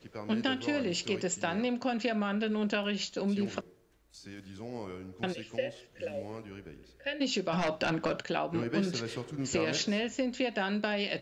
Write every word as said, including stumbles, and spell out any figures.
Und natürlich geht es dann im Konfirmandenunterricht um die Frage, kann ich selbst glauben? Kann ich überhaupt an Gott glauben? Und sehr schnell sind wir dann bei